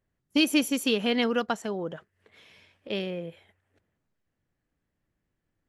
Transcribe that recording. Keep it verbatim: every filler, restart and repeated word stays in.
Sí, sí, sí, sí, es en Europa seguro. Eh,